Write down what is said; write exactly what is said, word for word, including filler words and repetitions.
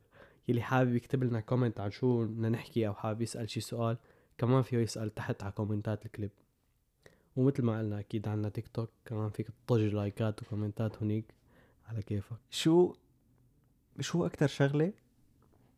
يلي حابب يكتب لنا كومنت عن شو بدنا نحكي او حابب يسأل شي سؤال كمان فيه يسأل تحت على كومنتات الكليب. ومثل ما قلنا اكيد عنا تيك توك كمان فيك تطج لايكات وكومنتات هنيك على كيفك. شو شو اكتر شغلة